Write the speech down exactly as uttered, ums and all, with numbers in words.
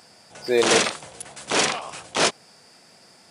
See you later.